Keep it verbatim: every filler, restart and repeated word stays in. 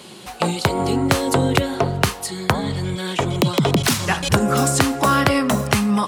đã từng khó xuyên qua đêm một tình mộng